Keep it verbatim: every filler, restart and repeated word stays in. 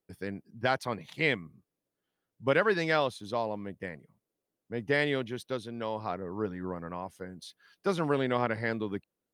and that's on him. But everything else is all on McDaniel. McDaniel just doesn't know how to really run an offense, doesn't really know how to handle the